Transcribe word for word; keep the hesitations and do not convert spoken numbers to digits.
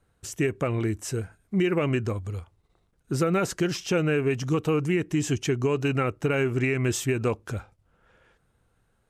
Stjepan Lice, mir vam i dobro. Za nas kršćane već gotovo dvije tisuće godina traje vrijeme svjedoka.